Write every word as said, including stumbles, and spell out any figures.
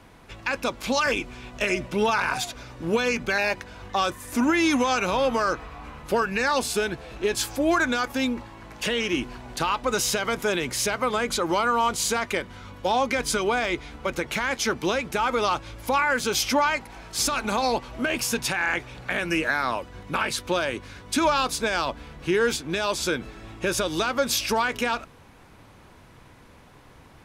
At the plate, a blast. Way back, a three-run homer for Nelson. It's four to nothing. Katie, top of the seventh inning. Seven lengths, a runner on second. Ball gets away, but the catcher, Blake Davila, fires a strike. Sutton Hole makes the tag and the out. Nice play. Two outs now. Here's Nelson. His eleventh strikeout